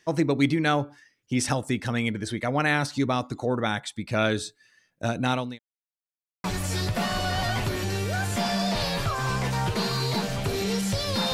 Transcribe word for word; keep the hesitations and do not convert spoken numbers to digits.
healthy, but we do know he's healthy coming into this week. I want to ask you about the quarterbacks because uh, not only